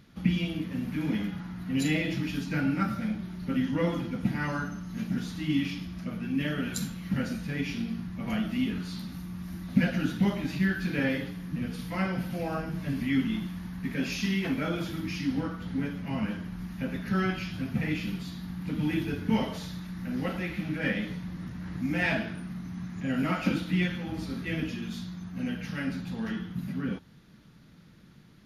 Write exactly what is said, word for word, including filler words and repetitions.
being and doing in an age which has done nothing but erode the power and prestige of the narrative presentation of ideas. Petra's book is here today in its final form and beauty because she and those who she worked with on it had the courage and patience to believe that books and what they convey matter and are not just vehicles of images and their transitory thrills.